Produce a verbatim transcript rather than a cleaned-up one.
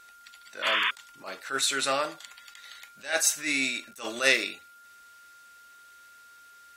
that I'm, my cursor's on, that's the delay